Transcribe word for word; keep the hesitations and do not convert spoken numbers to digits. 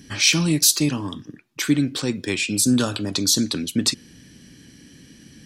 Chauliac stayed on, treating plague patients and documenting symptoms meticulously.